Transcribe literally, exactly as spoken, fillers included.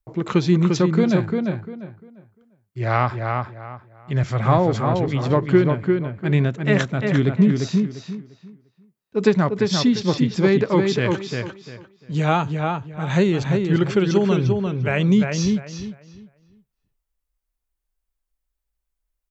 gezien niet zou kunnen. Zou kunnen. Ja, ja, ja, in een verhaal zou zoiets wel kunnen, kunnen, en in het en echt, in het natuurlijk, echt natuurlijk niet. niet. Dat is nou dat precies, is nou precies wat die tweede, wat die tweede ook, zegt. ook zegt. Ja, ja, ja, maar hij is hij natuurlijk is verzonnen, verzonnen, wij niet. Wij niet.